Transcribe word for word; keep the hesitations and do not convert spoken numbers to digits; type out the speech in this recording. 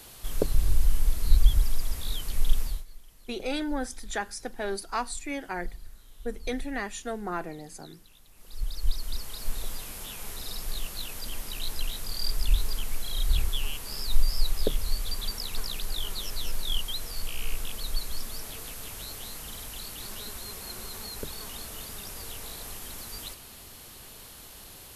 The aim was to juxtapose Austrian art with international modernism.